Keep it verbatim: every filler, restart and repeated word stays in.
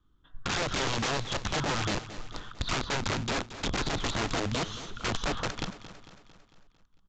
Puis après la base du trois barré, soixante-deux trois cent soixante-dix à cent fois quatre.